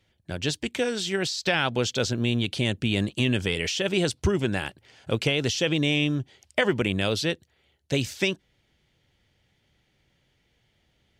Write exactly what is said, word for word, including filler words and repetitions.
Now, just because you're established doesn't mean you can't be an innovator. Chevy has proven that, okay? The Chevy name, everybody knows it. They think